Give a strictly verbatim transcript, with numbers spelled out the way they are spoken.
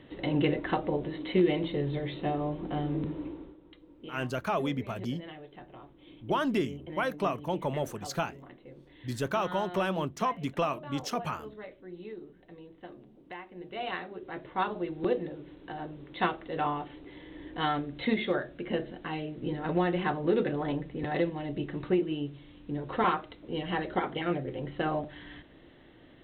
and get it coupled just two inches or so. Um, yeah. And Jakar will be paddy. One day, white cloud can't come out for the sky. The jackal can't um, climb on top of the cloud, the chopper. What feels right for you? I mean, some, back in the day, I would, I probably wouldn't have um, chopped it off um, too short because I, you know, I wanted to have a little bit of length. You know, I didn't want to be completely, you know, cropped. You know, have it cropped down and everything. So.